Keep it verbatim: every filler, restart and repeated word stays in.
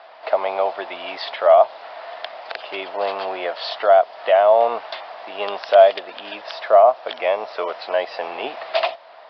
coming over the east trough. The cabling we have strapped down the inside of the eaves trough again, so it's nice and neat.